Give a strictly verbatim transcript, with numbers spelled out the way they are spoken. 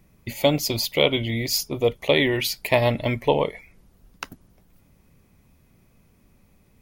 Defensive strategies that players can employ.